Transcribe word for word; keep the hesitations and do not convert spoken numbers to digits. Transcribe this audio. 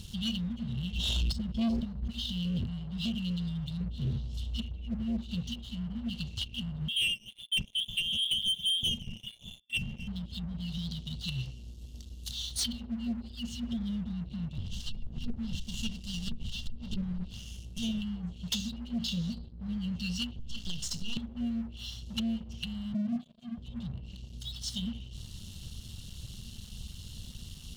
today really, so please start pushing. Uh, we're heading in the wrong direction. If you're going to get tick powder, make it tick powder. I'll probably hold up okay. So now we're rolling through the low dye powders. For more specifically, um, the development tool, really enthusiastic, likes to go out there, but um, that's fine.